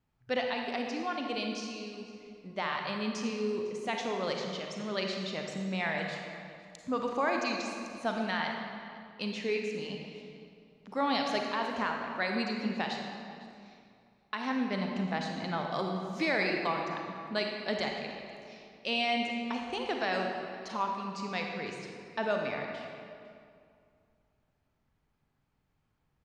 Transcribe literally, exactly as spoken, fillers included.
But I, I do want to get into that and into sexual relationships and relationships and marriage. But before I do, just something that intrigues me. Growing up, so like as a Catholic, right, we do confession. I haven't been at confession in a, a very long time, like a decade. And I think about talking to my priest about marriage.